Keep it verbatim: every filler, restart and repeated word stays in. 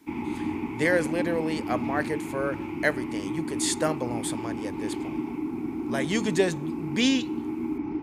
There is literally a market for everything. You could stumble on some money at this point. Like, you could just be